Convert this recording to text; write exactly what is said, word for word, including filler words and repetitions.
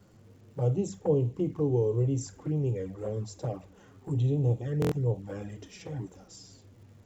By this point, people were already screaming at ground staff who didn't have anything of value to share with us.